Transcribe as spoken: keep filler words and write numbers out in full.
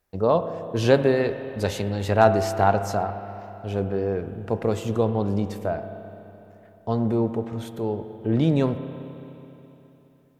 żeby zasięgnąć rady starca, żeby poprosić go o modlitwę. On był po prostu linią